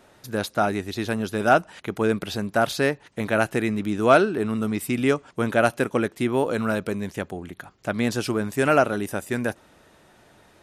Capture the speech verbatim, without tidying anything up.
de hasta dieciséis años de edad que pueden presentarse en carácter individual en un domicilio o en carácter colectivo en una dependencia pública. También se subvenciona la realización de